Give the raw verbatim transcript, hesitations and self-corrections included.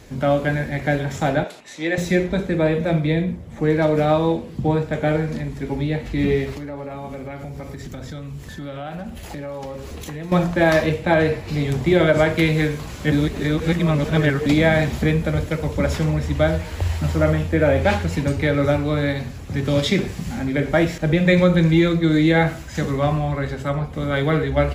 sentado acá, en, acá en la sala. Si bien es cierto, este panel también fue elaborado, puedo destacar entre comillas que fue elaborado, ¿verdad?, con participación ciudadana, pero tenemos esta, esta disyuntiva, ¿verdad?, que es el último que melodía enfrenta a nuestra corporación municipal, no solamente la de Castro, sino que a lo largo de, de todo Chile, a nivel país. También tengo entendido que hoy día, si aprobamos o rechazamos, esto da igual, da igual